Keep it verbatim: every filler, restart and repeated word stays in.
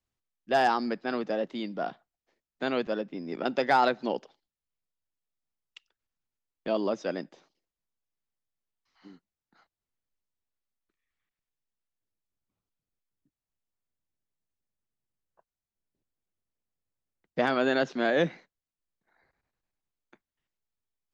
لا يا عم، اتنين وتلاتين بقى. اتنين وتلاتين يبقى انت كده عليك نقطة. يلا اسأل انت. فيها مدينة اسمها ايه؟